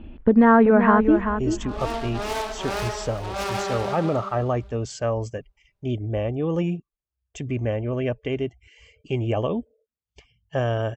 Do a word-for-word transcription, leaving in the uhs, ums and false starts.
But now you're happy is to update certain cells. And so I'm going to highlight those cells that need manually to be manually updated in yellow. Uh,